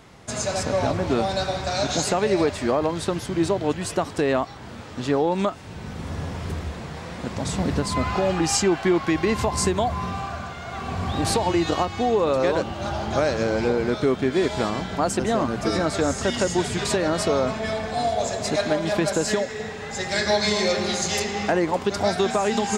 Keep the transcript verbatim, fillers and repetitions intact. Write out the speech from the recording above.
Ça permet de, de conserver les voitures. Alors nous sommes sous les ordres du starter. Jérôme. L'attention est à son comble ici au P O P B. Forcément, on sort les drapeaux. Euh, ouais, le, le P O P B est plein. Hein. Ah, c'est bien, c'est bien. C'est un très très beau succès, hein, ce, cette manifestation. Allez, Grand Prix de France de Paris. Donc